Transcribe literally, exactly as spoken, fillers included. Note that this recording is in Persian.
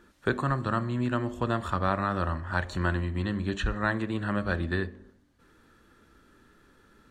فکر کنم دارم میمیرم و خودم خبر ندارم. هر کی منو میبینه میگه چرا رنگت این همه پریده؟